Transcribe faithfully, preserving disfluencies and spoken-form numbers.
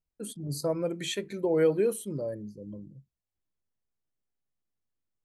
İnsanları bir şekilde oyalıyorsun da aynı zamanda.